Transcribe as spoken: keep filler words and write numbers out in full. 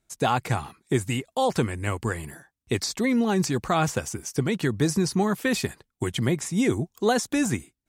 dot com is the ultimate no-brainer. It streamlines your processes to make your business more efficient, which makes you less busy.